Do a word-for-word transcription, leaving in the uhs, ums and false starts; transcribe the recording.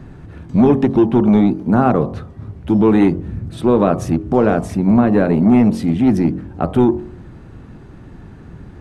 Multikultúrny národ. Tu boli Slováci, Poľáci, Maďari, Nemci, Židi a tu